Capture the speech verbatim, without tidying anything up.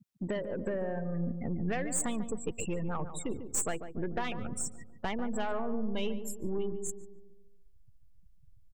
the the um, very scientific here now too. It's like the diamonds. Diamonds are only made with